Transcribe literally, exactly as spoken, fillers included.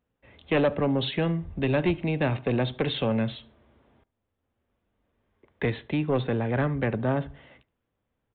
y a la promoción de la dignidad de las personas. Testigos de la gran verdad